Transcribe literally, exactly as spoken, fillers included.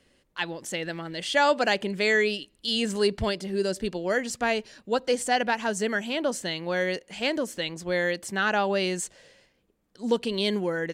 I won't say them on this show, but I can very easily point to who those people were just by what they said about how Zimmer handles thing, where handles things, where it's not always looking inward.